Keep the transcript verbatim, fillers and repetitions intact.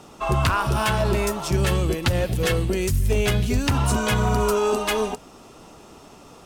I'll endure in everything you do.